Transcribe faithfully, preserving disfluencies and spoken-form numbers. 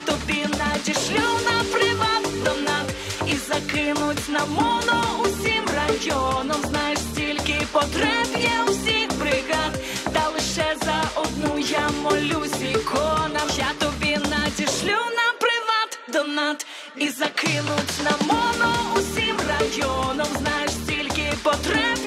Тобі надішлю на приват донат і закинуть на моно усім районом. Знаєш, стільки потреб є у всіх бригад, та лише за одну я молюсь іконам. Я тобі надішлю на приват донат і закинуть на моно усім районом. Знаєш, стільки потреб